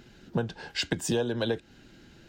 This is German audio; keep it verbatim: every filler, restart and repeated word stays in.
speziell im Elektro